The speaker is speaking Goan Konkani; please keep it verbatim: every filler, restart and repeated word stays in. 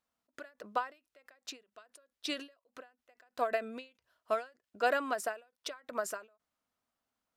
उपरांत बारीक तेका चिरपाचो चिरले उपरांत तेका थोडें मीठ हळद गरम मसालो चाट मसालो